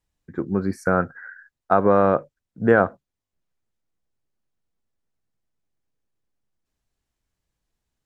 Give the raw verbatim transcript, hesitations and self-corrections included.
muss ich sagen. Aber ja,